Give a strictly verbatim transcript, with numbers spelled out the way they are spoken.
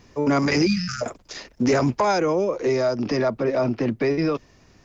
una medida de amparo eh, ante, la, ante el pedido